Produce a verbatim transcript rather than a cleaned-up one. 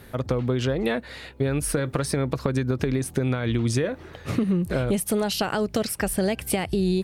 Warto obejrzenia, więc prosimy podchodzić do tej listy na luzie. Jest to nasza autorska selekcja i